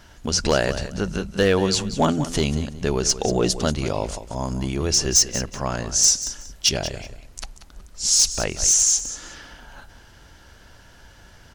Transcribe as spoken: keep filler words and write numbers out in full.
was glad that, that there was one thing there was always plenty of on the U S S Enterprise J: space.